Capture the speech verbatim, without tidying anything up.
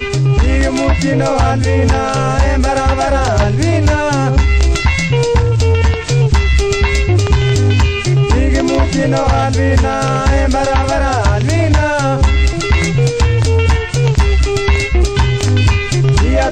ಈ ಮುತ್ತಿನ ಅಲ್ವಿನ ಬರಾಬರ ಅಲ್ವಿನ ಈಗ ಮುತ್ತಿನ ಅಲ್ವಿನ ಬರಾಬರ ಅಲ್ವಿನ